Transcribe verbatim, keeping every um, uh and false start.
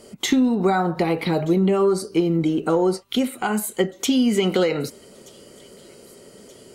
Two round die-cut windows in the O's give us a teasing glimpse